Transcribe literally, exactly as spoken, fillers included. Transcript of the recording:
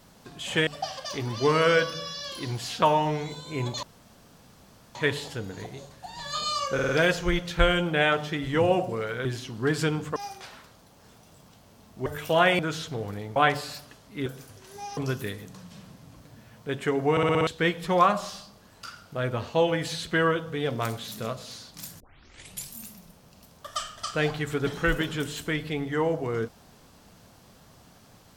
share in word, in song, in testimony, that as we turn now to your word, is risen from, we claim this morning Christ is from the dead. Let your word speak to us. May the Holy Spirit be amongst us. Thank you for the privilege of speaking your word.